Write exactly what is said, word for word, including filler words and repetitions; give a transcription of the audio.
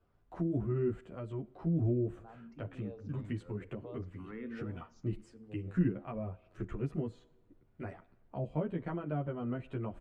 Kuhhöft, also Kuhhof. Da klingt Ludwigsburg doch irgendwie schöner. Nichts gegen Kühe, aber für Tourismus, naja. Auch heute kann man da, wenn man möchte, noch